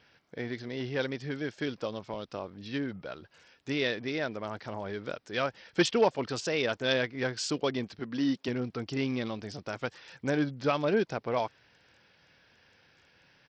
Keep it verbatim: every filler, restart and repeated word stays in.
liksom i hela mitt huvud fyllt av någon form av jubel. Det är det enda man kan ha i huvudet. Jag förstår folk som säger att jag, jag såg inte publiken runt omkring eller någonting sånt där. För när du dammar ut här på rak